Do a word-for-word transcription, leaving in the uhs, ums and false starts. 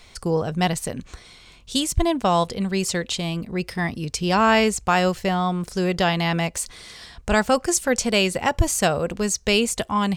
School of Medicine. He's been involved in researching recurrent U T Is, biofilm, fluid dynamics, but our focus for today's episode was based on